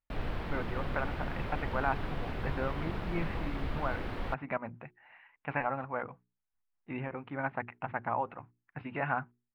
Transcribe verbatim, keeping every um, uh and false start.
Pero tío, Esperanza, esta secuela hace como desde dos mil diecinueve, básicamente, que sacaron el juego y dijeron que iban a, sa- a sacar otro. Así que, ajá.